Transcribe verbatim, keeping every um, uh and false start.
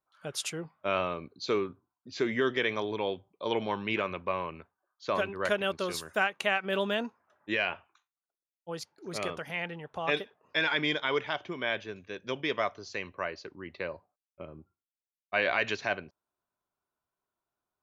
That's true. Um, so so you're getting a little a little more meat on the bone selling Cutting, direct cutting out consumer. Those fat cat middlemen. Yeah. Always always um, get their hand in your pocket. And, and I mean, I would have to imagine that they'll be about the same price at retail. Um, I I just haven't